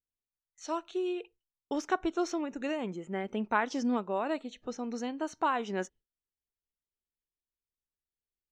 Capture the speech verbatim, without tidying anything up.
Só que os capítulos são muito grandes, né? Tem partes no agora que, tipo, são duzentas páginas.